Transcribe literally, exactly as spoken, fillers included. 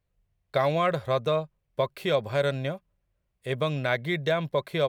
କାଓ୍ୱାଁଡ ହ୍ରଦ ପକ୍ଷୀ ଅଭୟାରଣ୍ୟ ଏବଂ ନାଗୀ ଡ୍ୟାମ୍ ପକ୍ଷୀ